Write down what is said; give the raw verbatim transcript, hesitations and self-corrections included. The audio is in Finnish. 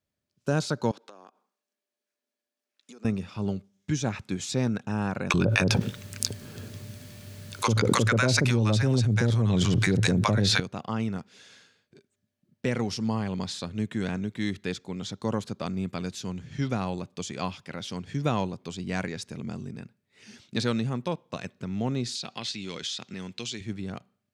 Tässä kohtaa jotenkin haluan pysähtyä sen äärelle, että koska, koska tässäkin ollaan sellaisen persoonallisuuspiirteen parissa, jota aina perusmaailmassa, nykyään, nykyyhteiskunnassa korostetaan niin paljon, että se on hyvä olla tosi ahkera, se on hyvä olla tosi järjestelmällinen. Ja se on ihan totta, että monissa asioissa ne on tosi hyviä